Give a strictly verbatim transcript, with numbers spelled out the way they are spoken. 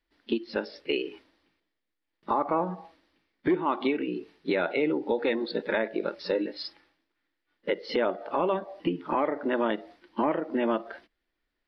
kitsas tee. aga püha kiri ja elukogemused räägivad sellest, et sealt alati hargnevad, hargnevad